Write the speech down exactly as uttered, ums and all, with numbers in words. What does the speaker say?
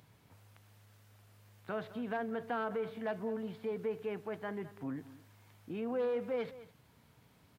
Tos qui va me tomber sur la goule, il s'est béqué pour un nœud de poule. Il est